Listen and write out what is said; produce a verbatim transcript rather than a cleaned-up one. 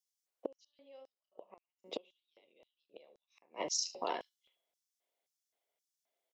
因为我还就是演员里面我还蛮喜欢